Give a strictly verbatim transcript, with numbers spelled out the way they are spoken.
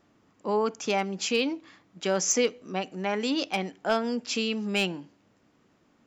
O Thiam Chin Joseph McNally and Ng Chee Meng